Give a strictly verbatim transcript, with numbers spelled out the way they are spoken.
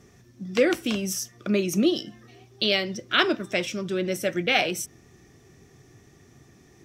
their fees amaze me. And I'm a professional doing this every day.